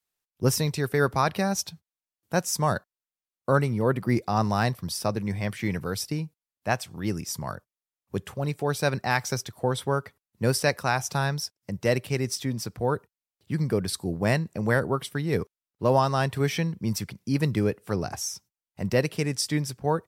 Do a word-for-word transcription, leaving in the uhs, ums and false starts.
Listening to your favorite podcast? That's smart. Earning your degree online from Southern New Hampshire University? That's really smart. With twenty-four seven access to coursework, no set class times, and dedicated student support, you can go to school when and where it works for you. Low online tuition means you can even do it for less. And dedicated student support